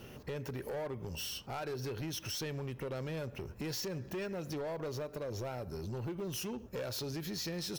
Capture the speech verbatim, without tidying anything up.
entre órgãos, áreas de risco sem monitoramento e centenas de obras atrasadas. No Rio Grande do Sul, essas deficiências